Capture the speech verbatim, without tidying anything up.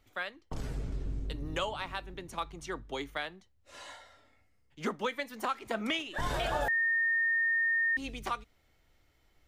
Friend? No, I haven't been talking to your boyfriend. Your boyfriend's been talking to me! He be talking-